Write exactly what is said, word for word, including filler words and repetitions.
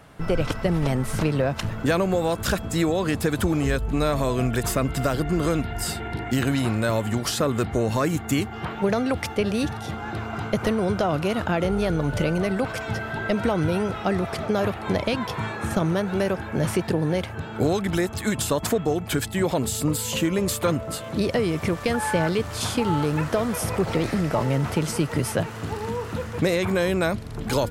Direkte mens vi løp. Gjennom over tretti år i T V to-nyhetene har hun blitt sendt verden rundt. I ruinene av jordskjelvet på Haiti. Hvordan lukter lik? Etter noen dager er det en gjennomtrengende lukt. En blanding av lukten av råtne egg sammen med råtne sitroner. Og blitt utsatt for Bård Tufte Johansens kyllingstunt. I øyekroken ser jeg litt kyllingdans borte ved inngangen til sykehuset. Med egne øyne, gratis.